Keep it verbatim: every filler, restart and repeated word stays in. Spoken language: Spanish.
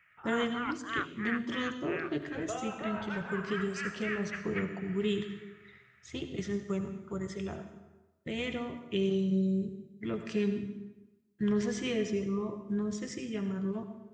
Pero digamos que dentro de todo lo que cabe estoy tranquila porque yo sé que las puedo cubrir, ¿sí? Eso es bueno por ese lado. Pero eh, lo que, no sé si decirlo, no sé si llamarlo